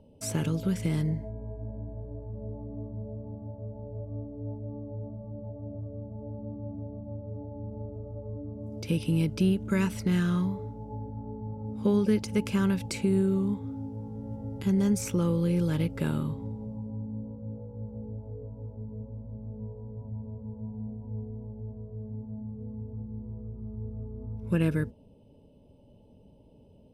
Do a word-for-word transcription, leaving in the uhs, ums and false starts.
settled within. Taking a deep breath now, hold it to the count of two, and then slowly let it go. Whatever